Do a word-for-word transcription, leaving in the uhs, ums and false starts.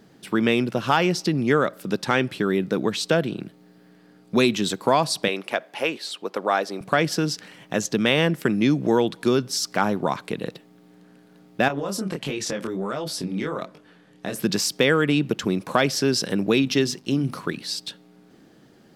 remained the highest in Europe for the time period that we're studying. Wages across Spain kept pace with the rising prices as demand for New World goods skyrocketed. That wasn't the case everywhere else in Europe, as the disparity between prices and wages increased.